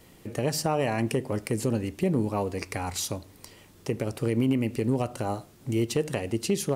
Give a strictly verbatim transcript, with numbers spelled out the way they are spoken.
Interessare anche qualche zona di pianura o del Carso. Temperature minime in pianura tra dieci e tredici, sulla